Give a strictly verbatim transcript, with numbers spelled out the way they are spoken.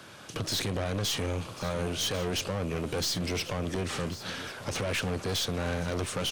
put this game behind us, you know, uh, see how we respond. You know, the best teams respond good from a thrashing like this, and I, I look for us